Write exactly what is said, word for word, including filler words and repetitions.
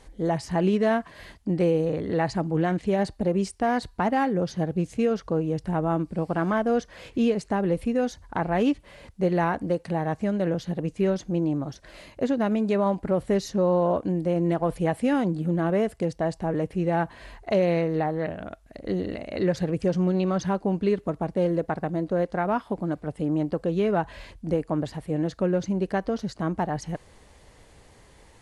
la salida de las ambulancias previstas para los servicios que hoy estaban programados y establecidos a raíz de la declaración de los servicios mínimos. Eso también lleva a un proceso de negociación y una vez que está establecida eh, la, los servicios mínimos a cumplir por parte del Departamento de Trabajo con el procedimiento que lleva de conversaciones con los sindicatos, están para ser